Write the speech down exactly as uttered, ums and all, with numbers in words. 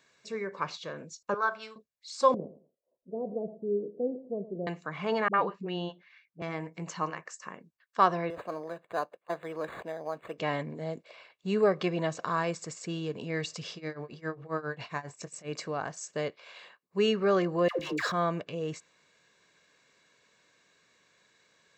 answer your questions. I love you so much. God bless you. Thanks once again for hanging out with me. And until next time. Father, I just want to lift up every listener once again, that you are giving us eyes to see and ears to hear what your word has to say to us, that we really would become a